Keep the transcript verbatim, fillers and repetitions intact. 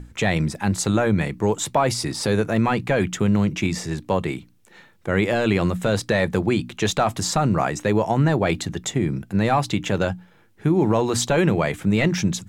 James and Salome brought spices so that they might go to anoint Jesus' body. Very early on the first day of the week, just after sunrise, they were on their way to the tomb, and they asked each other, "Who will roll the stone away from the entrance of